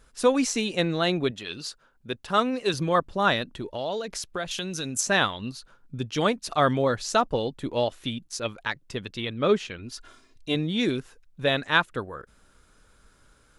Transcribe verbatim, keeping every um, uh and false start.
So we see in languages, the tongue is more pliant to all expressions and sounds, the joints are more supple to all feats of activity and motions, in youth than afterward.